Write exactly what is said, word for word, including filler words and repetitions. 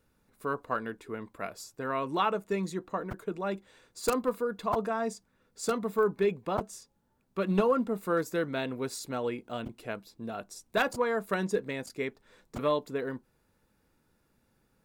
for a partner to impress. There are a lot of things your partner could like. Some prefer tall guys, some prefer big butts, but no one prefers their men with smelly, unkempt nuts. That's why our friends at Manscaped developed their